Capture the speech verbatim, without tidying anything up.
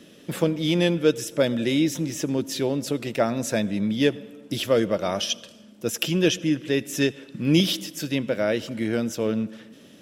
Von Ihnen wird es beim Lesen dieser Motion so gegangen sein wie mir. Ich war überrascht, dass Kinderspielplätze nicht zu den Bereichen gehören sollen,